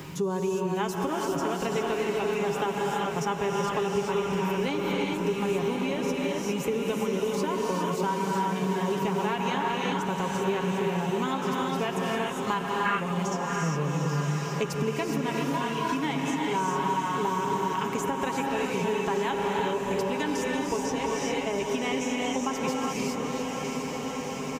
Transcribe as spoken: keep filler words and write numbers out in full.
Joari Gaspros, la seva trajectòria educativa ha estat passar per l'Escola Primària de Martorell, l'Institut Maria Rúbies, l'Institut de Mollerussa, cursant I C A Agrària, ha estat auxiliar de animals, Estudis Verds, Marc Gómez. Explica'ns una mica quina és aquesta trajectòria que us he detallat, però explica'ns tu, potser, quina és, com has viscut.